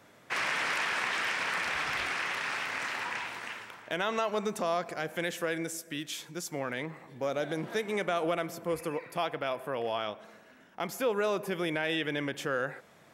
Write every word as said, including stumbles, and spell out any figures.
And I'm not one to talk. I finished writing this speech this morning, but I've been thinking about what I'm supposed to talk about for a while. I'm still relatively naive and immature.